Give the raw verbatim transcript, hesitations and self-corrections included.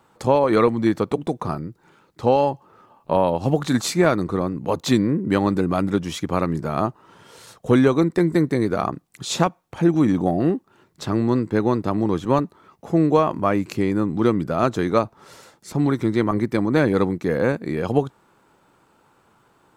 더 여러분들이 더 똑똑한, 더 어, 허벅지를 치게 하는 그런 멋진 명언들 만들어주시기 바랍니다. 권력은 땡땡땡이다. 샵 팔구일공, 장문 백 원, 단문 오십 원, 콩과 마이케이는 무료입니다. 저희가 선물이 굉장히 많기 때문에 여러분께 예, 허벅지